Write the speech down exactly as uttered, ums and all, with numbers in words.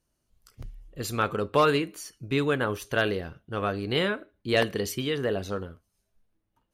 Els macropòdids viuen a Austràlia, Nova Guinea i altres illes de la zona.